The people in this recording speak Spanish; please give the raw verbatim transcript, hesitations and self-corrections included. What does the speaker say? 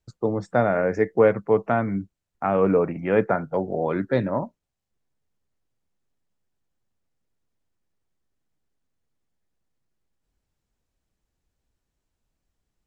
pues, cómo estará ese cuerpo tan adolorido de tanto golpe, ¿no?